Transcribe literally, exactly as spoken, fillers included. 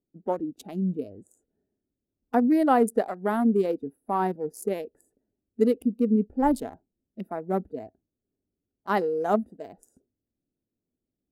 body changes. I realised that around the age of five or six, that it could give me pleasure if I rubbed it. I loved this.